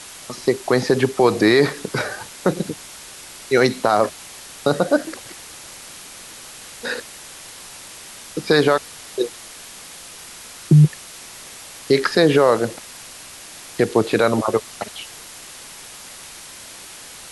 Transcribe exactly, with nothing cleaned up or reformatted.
Uma sequência de poder em oitavo. Você joga. O que que você joga? Que é por tirar no Mario Kart.